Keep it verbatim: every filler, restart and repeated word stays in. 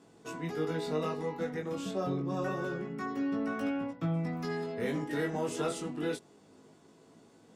Vítores a la roca que nos salva, entremos a su presencia.